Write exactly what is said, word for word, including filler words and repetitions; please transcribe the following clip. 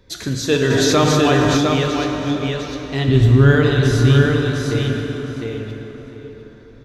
It's considered somewhat dubious and is rarely seen.